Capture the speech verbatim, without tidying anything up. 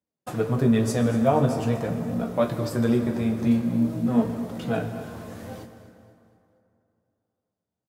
Bet man tie visiem ir galvenais, žinai, ka narkotikas tie dalykai, tai, tai, nu, ne.